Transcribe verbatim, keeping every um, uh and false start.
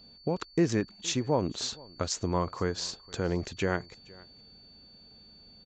"What is it she wants?" asked the Marquis, turning to Jack.